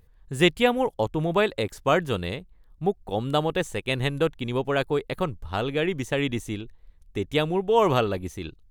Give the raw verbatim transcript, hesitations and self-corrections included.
যেতিয়া মোৰ অটোমোবাইল এক্সপাৰ্টজনে মোক কম দামতে ছেকেণ্ড হেণ্ডত কিনিব পৰাকৈ এখন ভাল গাড়ী বিচাৰি দিছিল তেতিয়া মোৰ বৰ ভাল লাগিছিল।